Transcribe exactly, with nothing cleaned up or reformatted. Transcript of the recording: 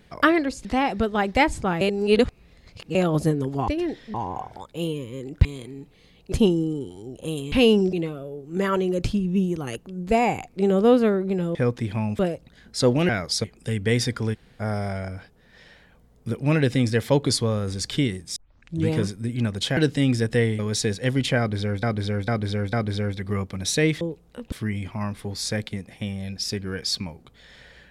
I understand that, but like that's like and you know nails in the wall and pen team and paying, you know, mounting a T V like that. You know, those are, you know, healthy homes. But so one of so they basically uh, the, one of the things their focus was is kids. Because, yeah. the, you know, the child, the things that they, it says every child deserves, child deserves, child deserves, child deserves to grow up in a safe, free, harmful, second-hand cigarette smoke.